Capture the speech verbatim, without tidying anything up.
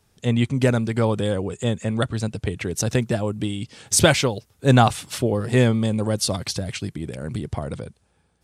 and you can get him to go there with, and, and represent the Patriots. I think that would be special enough for him and the Red Sox to actually be there and be a part of it.